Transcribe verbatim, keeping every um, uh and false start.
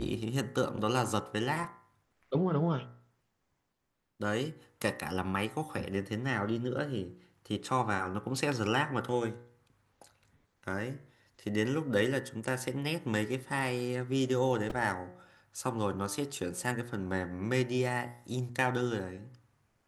bị hiện tượng đó là giật với lag. Đúng rồi, đúng rồi. Đấy, kể cả là máy có khỏe đến thế nào đi nữa thì thì cho vào nó cũng sẽ giật lag mà thôi. Đấy, thì đến lúc đấy là chúng ta sẽ nét mấy cái file video đấy vào, xong rồi nó sẽ chuyển sang cái phần mềm Media Encoder đấy.